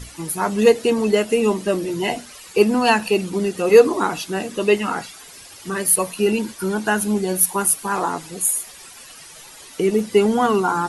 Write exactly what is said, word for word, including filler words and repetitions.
Sabe? Do jeito que tem mulher, tem homem também, né? Ele não é aquele bonitão, eu não acho, né? Eu também não acho. Mas só que ele encanta as mulheres com as palavras. Ele tem uma lábia.